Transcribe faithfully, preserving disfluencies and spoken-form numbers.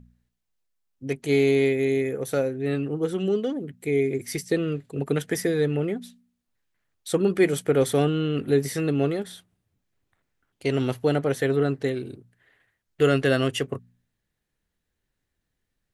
de que, o sea, en un- es un mundo en el que existen como que una especie de demonios. Son vampiros, pero son, les dicen demonios, que nomás pueden aparecer durante el, durante la noche. Por-